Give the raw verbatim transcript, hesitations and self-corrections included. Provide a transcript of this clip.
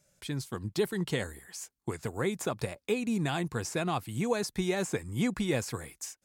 Options from different carriers with rates up to eighty-nine percent off U S P S and U P S rates.